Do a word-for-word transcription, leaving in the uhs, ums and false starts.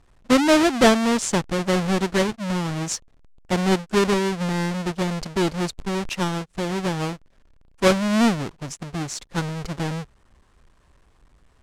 When they had done their supper, they heard a great noise, and the good old man began to bid his poor child farewell, for he knew it was the beast coming to them.